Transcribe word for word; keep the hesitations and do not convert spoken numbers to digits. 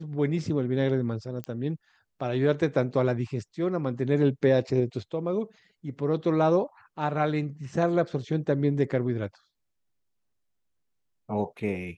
buenísimo el vinagre de manzana también para ayudarte tanto a la digestión, a mantener el pH de tu estómago y por otro lado, a ralentizar la absorción también de carbohidratos. Ok.